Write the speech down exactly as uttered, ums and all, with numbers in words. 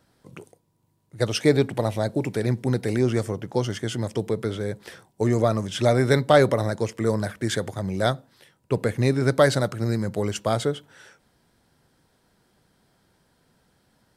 για το σχέδιο του Παναθηναϊκού του Τερίμ που είναι τελείως διαφορετικό σε σχέση με αυτό που έπαιζε ο Γιοβάνοβιτς. Δηλαδή δεν πάει ο Παναθηναϊκός πλέον να χτίσει από χαμηλά το παιχνίδι, δεν πάει σε ένα παιχνίδι με πολλές πάσες.